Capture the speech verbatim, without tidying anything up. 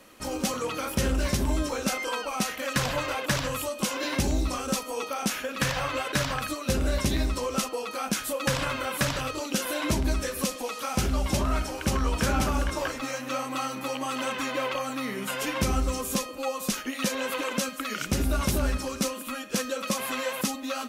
Como lo que hacienda el crew en la tropa, que no joda con nosotros ningún marafoca. El que habla de más yo le reviento la boca. Somos grandes soldados, yo sé lo que te sofoca. No corra como loca. El bad boy bien llaman comandante japonés. Chicano Sopos y el izquierdo en fish. Mister Psycho John Street, Angel Fácil estudiante.